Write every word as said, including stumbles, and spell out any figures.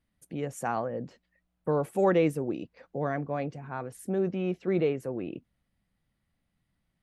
be a salad for four days a week, or I'm going to have a smoothie three days a week.